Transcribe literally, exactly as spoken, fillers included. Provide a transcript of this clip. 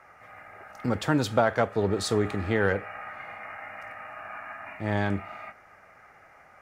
I'm going to turn this back up a little bit so we can hear it. And